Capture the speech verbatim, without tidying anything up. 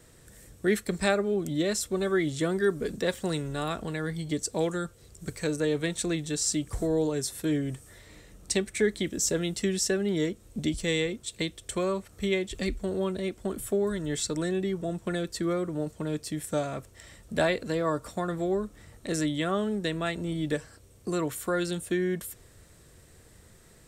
Reef compatible, yes, whenever he's younger, but definitely not whenever he gets older, because they eventually just see coral as food. Temperature, keep it seventy-two to seventy-eight, D K H eight to twelve, pH eight point one to eight point four, and your salinity one point zero two zero to one point zero two five. Diet, they are a carnivore. As a young, they might need a little frozen food.